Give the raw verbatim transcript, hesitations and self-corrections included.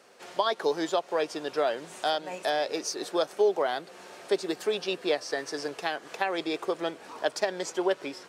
Michael, who's operating the drone, um, uh, it's, it's worth four grand, fitted with three G P S sensors and can carry the equivalent of ten Mister Whippies.